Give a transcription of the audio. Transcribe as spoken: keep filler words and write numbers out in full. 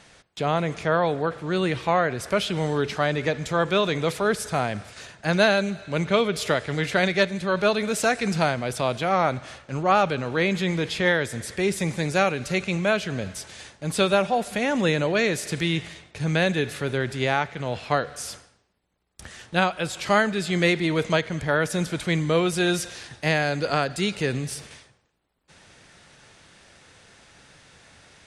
John and Carol worked really hard, especially when we were trying to get into our building the first time. And then, when COVID struck and we were trying to get into our building the second time, I saw John and Robin arranging the chairs and spacing things out and taking measurements. And so that whole family, in a way, is to be commended for their diaconal hearts. Now, as charmed as you may be with my comparisons between Moses and uh, deacons,